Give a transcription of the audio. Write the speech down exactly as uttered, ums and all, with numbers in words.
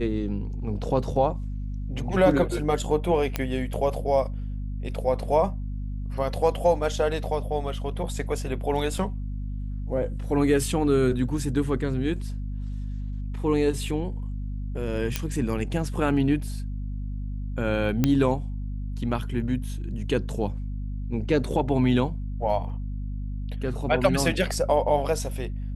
et donc trois trois. Du coup, là, comme c'est le match retour et qu'il y a eu trois trois et trois trois, enfin trois trois au match aller, trois trois au match retour, c'est quoi? C'est les prolongations? Ouais, prolongation de. Du coup, c'est deux fois quinze minutes. Prolongation, euh, je crois que c'est dans les quinze premières minutes, euh, Milan qui marque le but du quatre trois. Donc quatre trois pour Milan. Wow. quatre trois pour Attends, mais Milan. Ça veut dire que ça, en, en vrai, ça fait.